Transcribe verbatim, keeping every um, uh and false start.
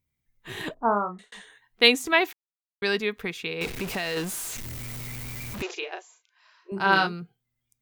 um, thanks to my friends, I really do appreciate because B T S. Mm-hmm. Um,